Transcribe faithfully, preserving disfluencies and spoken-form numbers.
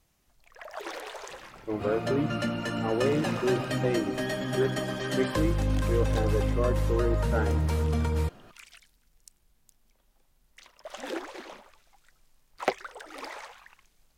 Conversely, away through space, drift quickly will have a short storage time.